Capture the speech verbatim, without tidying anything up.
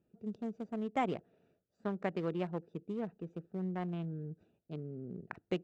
contingencia sanitaria. Son categorías objetivas que se fundan en, en aspectos